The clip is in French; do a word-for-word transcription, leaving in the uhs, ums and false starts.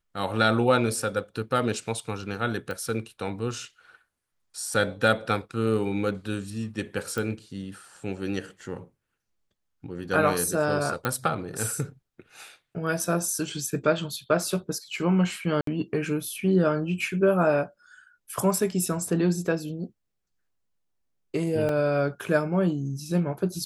Alors la loi ne s'adapte pas, mais je pense qu'en général, les personnes qui t'embauchent s'adaptent un peu au mode de vie des personnes qui font venir, tu vois. Bon, évidemment, il Alors y a des fois où ça ça, passe pas, mais ouais, ça, c'est- je sais pas, j'en suis pas sûre parce que tu vois, moi, je suis un, je suis un YouTuber euh, français qui s'est installé aux États-Unis et euh, clairement, il disait, mais en fait, ils